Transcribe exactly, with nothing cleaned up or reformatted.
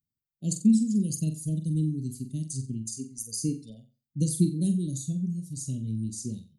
Els pisos han estat fortament modificats a principis de segle, desfigurant la sòbria façana inicial.